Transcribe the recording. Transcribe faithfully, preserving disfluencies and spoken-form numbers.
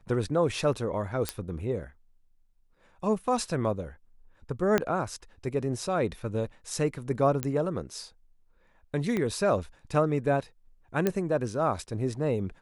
There is no shelter or house for them here." "Oh, foster mother, the bird asked to get inside for the sake of the god of the elements. And you yourself tell me that anything that is asked in his name